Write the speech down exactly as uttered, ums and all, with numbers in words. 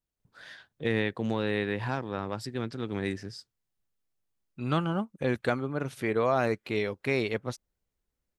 eh, como de dejarla, básicamente lo que me dices. No, no, no. El cambio me refiero a de que, ok, he pasado